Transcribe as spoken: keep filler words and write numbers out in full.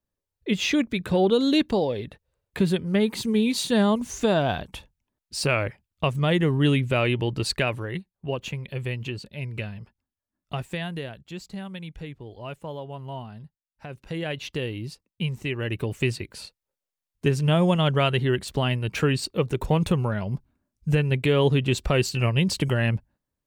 It should be called a lipoid, because it makes me sound fat. So, I've made a really valuable discovery watching Avengers Endgame. I found out just how many people I follow online have P H Ds in theoretical physics. There's no one I'd rather hear explain the truths of the quantum realm than the girl who just posted on Instagram,